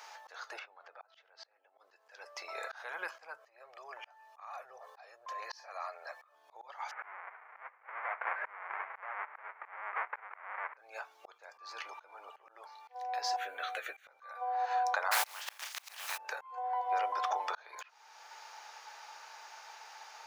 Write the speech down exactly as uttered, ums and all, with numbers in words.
تختفي وما تبعتش رسائل لمدة تلات أيام. خلال التلات أيام دول عقله هيبدأ يسأل عنك، هو راح فين؟ وتعتذر له كمان وتقول له آسف إني اختفيت فجأة، كان عندي مشاكل كتير جدا، يا رب تكون بخير.